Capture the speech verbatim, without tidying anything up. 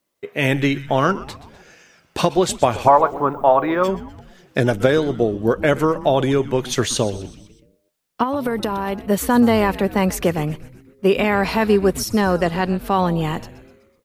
Andy Arndt, published by Harlequin Audio, and available wherever audiobooks are sold. Oliver died the Sunday after Thanksgiving, the air heavy with snow that hadn't fallen yet.